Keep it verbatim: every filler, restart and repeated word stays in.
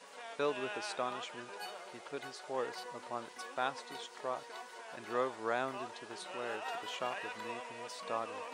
Filled with astonishment, he put his horse upon its fastest trot and drove round into the square to the shop of Nathan's daughter.